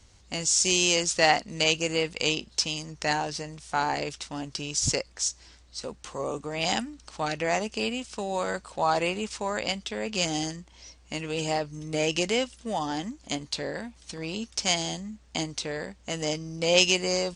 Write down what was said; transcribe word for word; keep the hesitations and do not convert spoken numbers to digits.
and C is that negative eighteen thousand five hundred twenty-six. So program quadratic eighty-four, quad eighty-four, enter again, and we have negative one, enter, three ten, enter, and then negative